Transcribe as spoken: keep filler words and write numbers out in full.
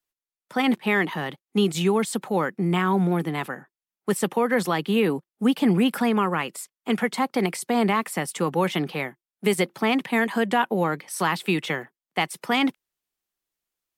Planned Parenthood needs your support now more than ever. With supporters like you, we can reclaim our rights and protect and expand access to abortion care. Visit planned parenthood dot org slash future. That's Planned